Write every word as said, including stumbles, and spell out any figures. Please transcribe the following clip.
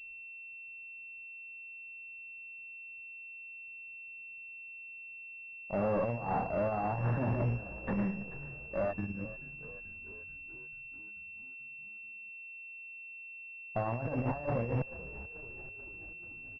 اه اوعى اوعى عامة دي حاجة كويسة.